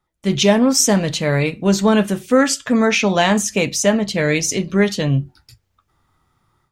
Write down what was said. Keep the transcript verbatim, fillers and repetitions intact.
The General Cemetery was one of the first commercial landscape cemeteries in Britain.